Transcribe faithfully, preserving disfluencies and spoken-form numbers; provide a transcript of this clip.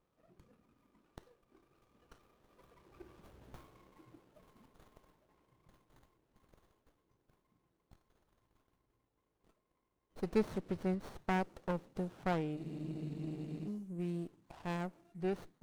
So this represents path of the file. We have this